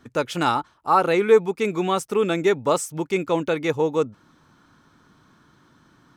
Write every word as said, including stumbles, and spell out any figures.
ತಕ್ಷಣ ಆ railway booking ಗುಮಾಸ್ತ್ರು ನಂಗೆ ಬಸ್ ಬುಕಿಂಗ್ ಕೌಂಟರ್ಗೆ ಹೋಗೋದ್